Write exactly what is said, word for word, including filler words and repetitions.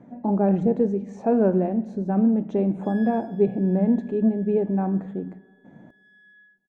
engagierte sich Sutherland zusammen mit Jane Fonda vehement gegen den Vietnamkrieg.